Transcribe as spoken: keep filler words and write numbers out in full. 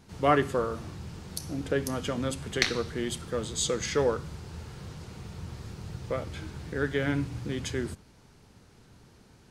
body fur. Won't take much on this particular piece because it's so short. But here again, need to